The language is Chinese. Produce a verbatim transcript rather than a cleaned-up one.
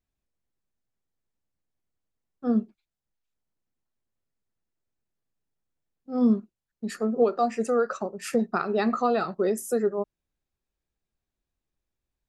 嗯嗯，你说我当时就是考的税法，连考两回四十多。